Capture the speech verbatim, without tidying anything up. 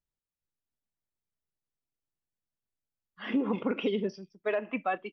Ay, no, porque yo soy súper antipática.